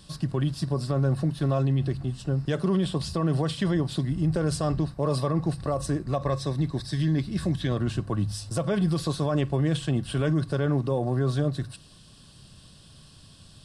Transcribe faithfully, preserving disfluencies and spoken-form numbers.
Policji pod względem funkcjonalnym i technicznym, jak również od strony właściwej obsługi interesantów oraz warunków pracy dla pracowników cywilnych i funkcjonariuszy Policji. Zapewni dostosowanie pomieszczeń i przyległych terenów do obowiązujących